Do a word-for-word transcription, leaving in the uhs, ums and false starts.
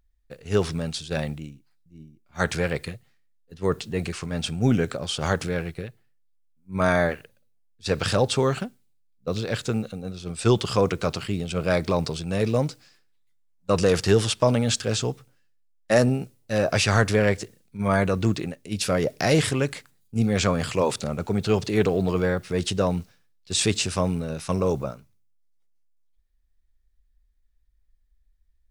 heel veel mensen zijn die, die hard werken. Het wordt denk ik voor mensen moeilijk als ze hard werken. Maar ze hebben geldzorgen. Dat is echt een, een, dat is een veel te grote categorie in zo'n rijk land als in Nederland. Dat levert heel veel spanning en stress op. En uh, als je hard werkt, maar dat doet in iets waar je eigenlijk niet meer zo in gelooft. Nou, dan kom je terug op het eerdere onderwerp. Weet je dan te switchen van, uh, van loopbaan.